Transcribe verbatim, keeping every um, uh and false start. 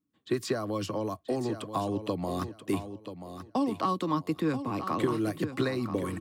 Sitten siellä voisi olla olutautomaatti. Olutautomaatti työpaikalla. Kyllä, ja Playboyn